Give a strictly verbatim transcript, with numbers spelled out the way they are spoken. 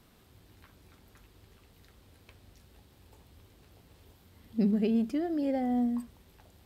What are you doing, Mira?